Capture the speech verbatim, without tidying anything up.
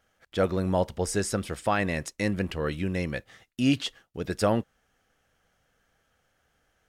juggling multiple systems for finance, inventory, you name it, each with its own